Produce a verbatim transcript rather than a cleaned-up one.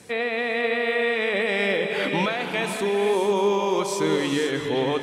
महसूस ये हो